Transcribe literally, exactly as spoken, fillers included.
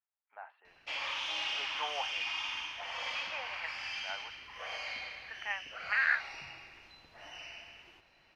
Massive. Ignore him. No, wouldn't you? Okay.